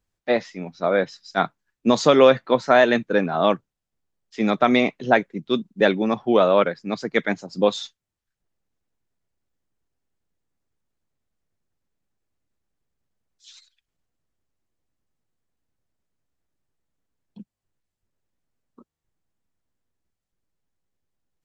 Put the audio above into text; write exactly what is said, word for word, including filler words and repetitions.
pésimo, ¿sabes? O sea, no solo es cosa del entrenador, sino también es la actitud de algunos jugadores. No sé qué pensás vos.